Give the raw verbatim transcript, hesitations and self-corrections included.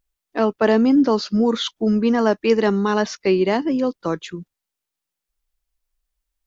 El parament dels murs combina la pedra mal escairada i el totxo.